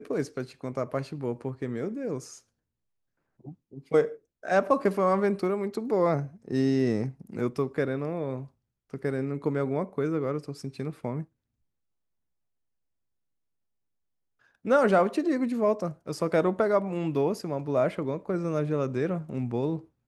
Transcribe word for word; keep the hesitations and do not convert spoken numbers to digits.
depois pra te contar a parte boa, porque, meu Deus, foi. É porque foi uma aventura muito boa. E eu tô querendo. Tô querendo comer alguma coisa agora, eu tô sentindo fome. Não, já eu te ligo de volta. Eu só quero pegar um doce, uma bolacha, alguma coisa na geladeira, um bolo.